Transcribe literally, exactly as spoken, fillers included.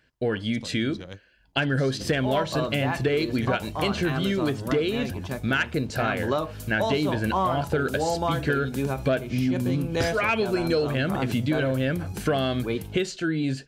or YouTube. I'm your host, Sam Larson, and today we've got an interview with Dave McIntyre. Now, Dave is an author, a speaker, but you probably know him, if you do know him, from Histories